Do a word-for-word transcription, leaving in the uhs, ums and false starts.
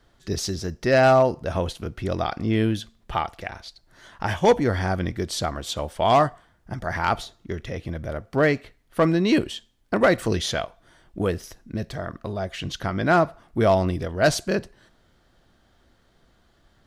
This is Adele, the host of Appeal dot news podcast. I hope you're having a good summer so far, and perhaps you're taking a bit of break from the news, and rightfully so. With midterm elections coming up, we all need a respite.